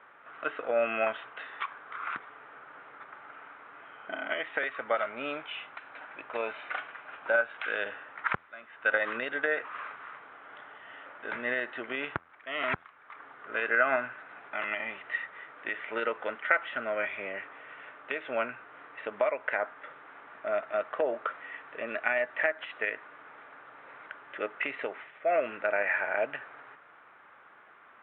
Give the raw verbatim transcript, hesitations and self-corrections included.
It's almost, I say it's about an inch, because that's the length that I needed it. That needed to be. And later on, I made this little contraption over here. This one is a bottle cap, uh, a Coke, and I attached it to a piece of foam that I had.